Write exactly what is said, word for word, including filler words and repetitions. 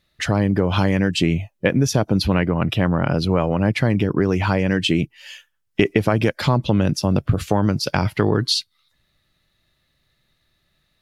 try and go high energy, and this happens when I go on camera as well, when I try and get really high energy, if I get compliments on the performance afterwards,